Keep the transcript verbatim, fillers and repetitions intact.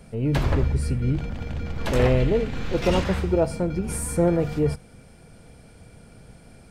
Aí eu consegui. É, eu tô na configuração de insana aqui.